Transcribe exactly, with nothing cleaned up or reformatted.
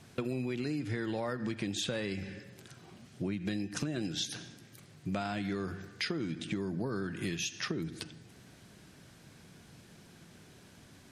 That when we leave here, Lord, we can say, we've been cleansed by your truth. Your word is truth.